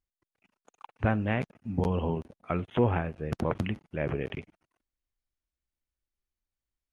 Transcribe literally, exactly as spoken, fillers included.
The Neck Bourhouse also has a public library.